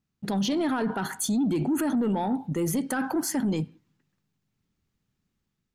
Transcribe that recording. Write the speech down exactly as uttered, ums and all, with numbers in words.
en général partie des gouvernements des États concernés.